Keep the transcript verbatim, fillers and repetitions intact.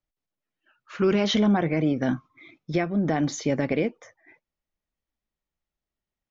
Floreix la margarida, hi ha abundància d'agret.